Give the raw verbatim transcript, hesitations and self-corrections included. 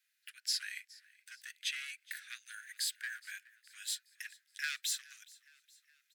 would say that the Jay Cutler experiment was an absolute